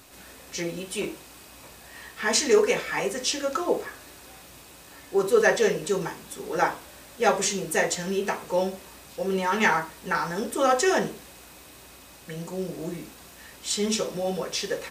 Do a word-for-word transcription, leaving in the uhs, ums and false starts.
只一句，还是留给孩子吃个够吧。我坐在这里就满足了，要不是你在城里打工，我们娘俩哪能坐到这里？民工无语，伸手摸摸吃的